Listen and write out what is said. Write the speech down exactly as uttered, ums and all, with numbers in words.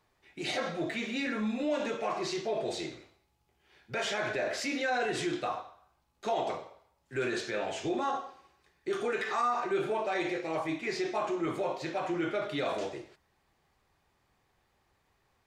يحبوا qu'il y ait le moins de participants possible. باش هكذاك s'il y a un résultat contre leur espérance هما يقول لك ah le vote a été trafiqué, c'est pas tout le vote, c'est pas tout le peuple qui a voté.